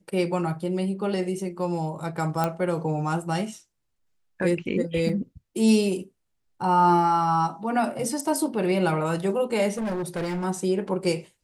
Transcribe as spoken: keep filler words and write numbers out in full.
que bueno, aquí en México le dicen como acampar, pero como más nice. Ok. Este, y ah, bueno, eso está súper bien, la verdad. Yo creo que a ese me gustaría más ir porque